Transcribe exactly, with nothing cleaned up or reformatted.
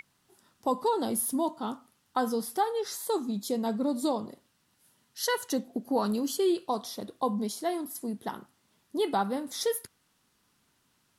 Pokonaj smoka, a zostaniesz sowicie nagrodzony. Szewczyk ukłonił się i odszedł, obmyślając swój plan. Niebawem wszystko